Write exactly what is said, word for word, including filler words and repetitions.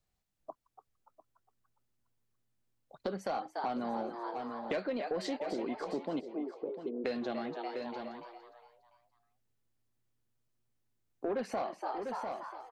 それさ、あの、あの逆におしっこ行くことに便じゃない便じゃない俺さ、俺さ、